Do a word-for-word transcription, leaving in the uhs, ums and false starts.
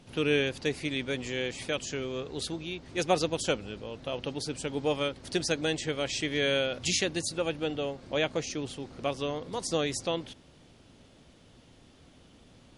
który w tej chwili będzie świadczył usługi, jest bardzo potrzebny, bo te autobusy przegubowe w tym segmencie właściwie dzisiaj decydować będą o jakości usług bardzo mocno i stąd